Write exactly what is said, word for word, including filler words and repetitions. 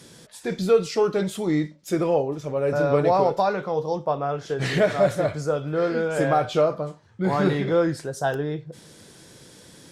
Petit épisode short and sweet, c'est drôle, ça va être euh, une bonne ouais, écoute. On perd le contrôle pas mal, je te dis, dans cet épisode-là. Là, c'est euh... match-up, hein. Ouais, les gars, ils se laissent aller.